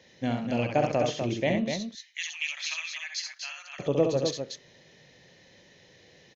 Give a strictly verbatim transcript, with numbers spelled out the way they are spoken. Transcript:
de la Carta als Filipencs és universalment acceptada per tots els experts.